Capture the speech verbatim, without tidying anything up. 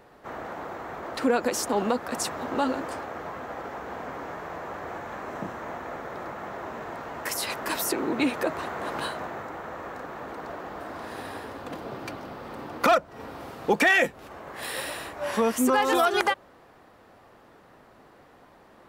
돌아가신 엄마까지 원망하고 그 죄값을 우리 애가 받나 봐. 컷! 오케이! 수고하셨습니다. 수고하셨습니다.